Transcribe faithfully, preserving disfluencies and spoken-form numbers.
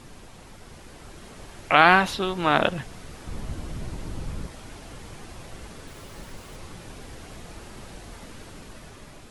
Ah, su madre.